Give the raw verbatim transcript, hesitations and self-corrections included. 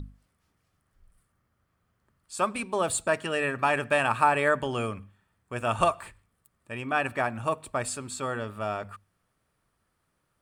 Some people have speculated it might have been a hot air balloon with a hook, that he might have gotten hooked by some sort of uh,